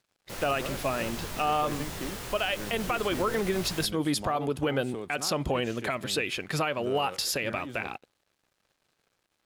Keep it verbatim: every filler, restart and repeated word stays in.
that I can find. Um, but I, and by the way, we're going to get into this movie's problem with women at some point in the conversation, because I have a lot to say about that.